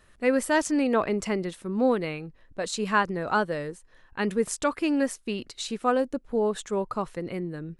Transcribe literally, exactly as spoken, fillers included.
They were certainly not intended for mourning, but she had no others, and with stockingless feet she followed the poor straw coffin in them.